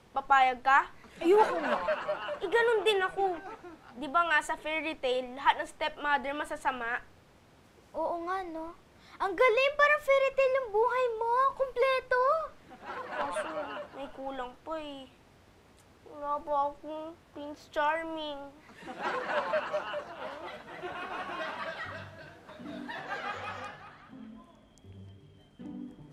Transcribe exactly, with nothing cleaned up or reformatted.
Papayag ka? Ayoko nga. Eh, ganun din ako. Di ba nga sa fairy tale, lahat ng stepmother masasama? Oo nga, no? Ang galing, parang fairy tale yung buhay mo. Kumpleto. Kaso, may kulang pa eh. Wala pa akong Prince Charming.